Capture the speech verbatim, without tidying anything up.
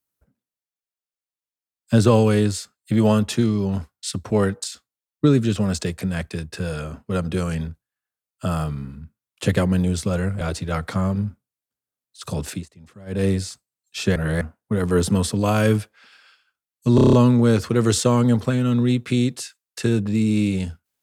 As always, if you want to support, really, if you just want to stay connected to what I'm doing, um, check out my newsletter, yahtzee dot com. It's called Feasting Fridays. Share whatever is most alive, along with whatever song I'm playing on repeat to the